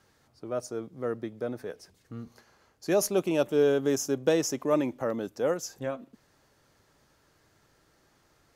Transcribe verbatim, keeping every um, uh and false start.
So that's a very big benefit. Mm. So just looking at the, these uh, basic running parameters. Yeah.